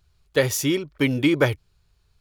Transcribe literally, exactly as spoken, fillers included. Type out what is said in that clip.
تحصیل Pindi بهٹ